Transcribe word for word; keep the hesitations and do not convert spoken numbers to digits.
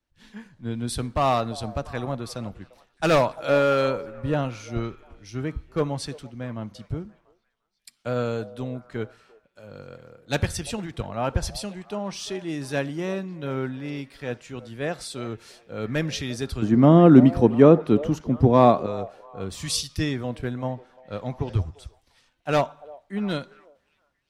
ne, ne sommes pas, ne sommes pas très loin de ça non plus. Alors, euh, bien, je, je vais commencer tout de même un petit peu. Euh, donc, euh, la perception du temps. Alors, la perception du temps chez les aliens, euh, les créatures diverses, euh, euh, même chez les êtres humains, le microbiote, tout ce qu'on pourra euh, euh, susciter éventuellement euh, en cours de route. Alors, une,